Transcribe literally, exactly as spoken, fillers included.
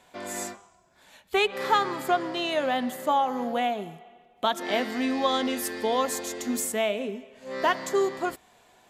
They come from near and far away, but everyone is forced to say that to perfect